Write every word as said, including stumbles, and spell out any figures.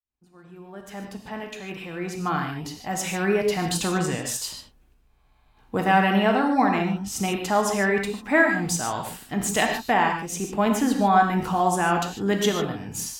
where he will attempt to penetrate Harry's mind as Harry attempts to resist. Without any other warning, Snape tells Harry to prepare himself and steps back as he points his wand and calls out Legilimens.